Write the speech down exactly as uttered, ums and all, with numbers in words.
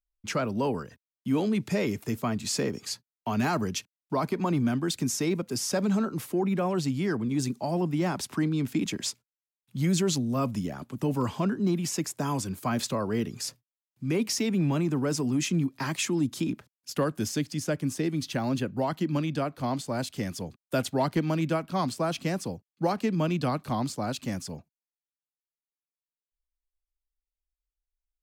Try to lower it. You only pay if they find you savings. On average, Rocket Money members can save up to seven hundred forty dollars a year when using all of the app's premium features. Users love the app with over one hundred eighty-six thousand five-star ratings. Make saving money the resolution you actually keep. Start the sixty-second savings challenge at rocketmoney.com slash cancel. That's rocketmoney.com slash cancel. rocketmoney.com slash cancel.